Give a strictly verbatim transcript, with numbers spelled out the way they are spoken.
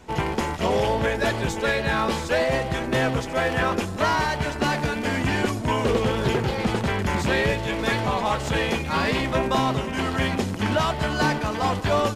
Told me that you're straight now, said you'd never stray now, lied just like I knew you would. Said you'd make my heart sing, I even bought a new ring, you loved her like I lost your